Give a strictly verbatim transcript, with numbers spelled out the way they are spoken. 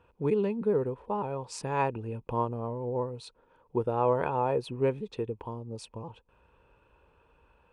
We lingered a while sadly upon our oars, with our eyes riveted upon the spot.